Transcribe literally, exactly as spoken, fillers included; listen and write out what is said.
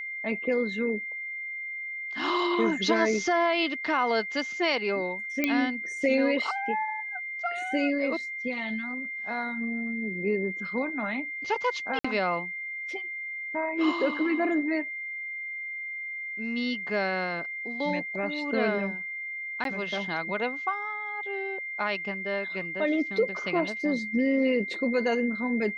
aquele jogo que eu Oh, já joguei. sei, cala-te, a sério. Sim, que saiu Antio. este, que saiu Ah, este ano, hum, de, de terror, não é? já está Ah, disponível. sim, está aí, eu acabei agora de ver. Miga, Mete baixo do olho, loucura. Ai, vou mete já baixo. agora gravar. Ai, ganda, ganda Olha, e filme, tu deve que ser ganda filme. gostas de. Desculpa estar a interromper,